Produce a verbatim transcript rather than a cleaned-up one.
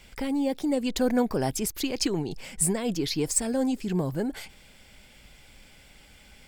Kanijaki na wieczorną kolację z przyjaciółmi. Znajdziesz je w salonie firmowym